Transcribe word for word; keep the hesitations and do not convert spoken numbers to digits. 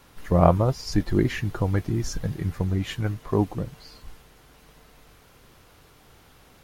Dramas, situation comedies and informational programs.